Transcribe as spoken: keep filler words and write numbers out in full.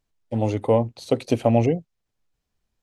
T'as mangé quoi? C'est toi qui t'es fait à manger?